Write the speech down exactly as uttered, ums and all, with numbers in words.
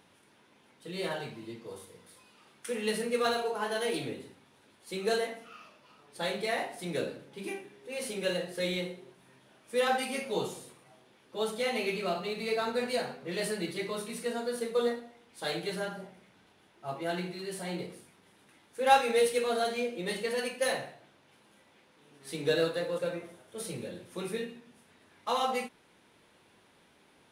चलिए यहाँ लिख दीजिए cos x। फिर रिलेशन के बाद आपको कहा जाना है इमेज, सिंगल है, साइन क्या है सिंगल है, ठीक है, तो ये सिंगल है, सही है। फिर आप देखिए cos, cos क्या है नेगेटिव, आपने तो ये काम कर दिया, रिलेशन दीजिए cos किसके साथ है, सिंपल है, साइन के साथ है, आप यहाँ लिख दीजिए साइन x। फिर आप इमेज के पास आ जाइए, इमेज कैसा दिखता है, सिंगल है होता है cos का भी, तो सिंगल है, फुलफिल। अब आप देखिए